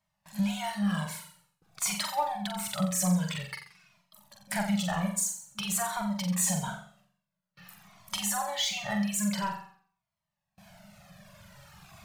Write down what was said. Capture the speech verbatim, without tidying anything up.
Near Love. Zitronenduft und Sommerglück. Kapitel eins. Die Sache mit dem Zimmer. Die Sonne schien an diesem Tag